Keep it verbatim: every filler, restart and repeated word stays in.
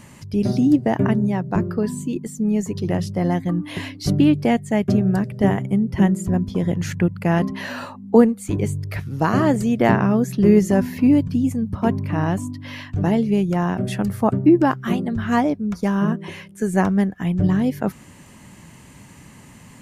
Die liebe Anja Backus, sie ist Musicaldarstellerin, spielt derzeit die Magda in Tanz der Vampire in Stuttgart und sie ist quasi der Auslöser für diesen Podcast, weil wir ja schon vor über einem halben Jahr zusammen ein Live auf